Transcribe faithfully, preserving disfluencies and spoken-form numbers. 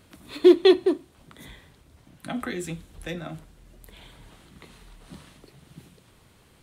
I'm crazy. They know.